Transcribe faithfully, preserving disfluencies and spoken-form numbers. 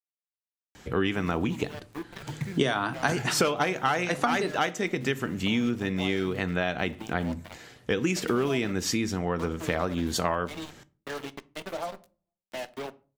or even the weekend. Yeah. I, so I I, I, I, it, I take a different view than you in that I, I'm at least early in the season where the values are